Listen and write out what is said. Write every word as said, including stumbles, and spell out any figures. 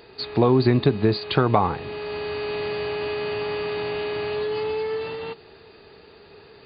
flows into this turbine.